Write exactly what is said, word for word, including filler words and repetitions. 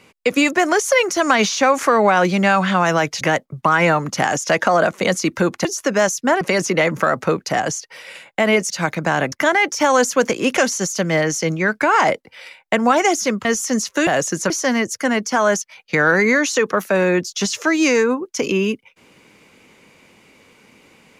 If you've been listening to my show for a while, you know how I like to gut biome test. I call it a fancy poop test. It's the best meta fancy name for a poop test. And it's talk about it. Gonna tell us what the ecosystem is in your gut and why that's important since food is. It's, and it's going to tell us, here are your superfoods just for you to eat.